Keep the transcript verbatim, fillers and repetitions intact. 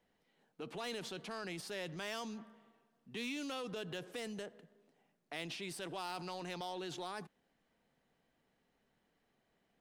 The plaintiff's attorney said, "Ma'am, do you know the defendant?" And she said, "Well, I've known him all his life."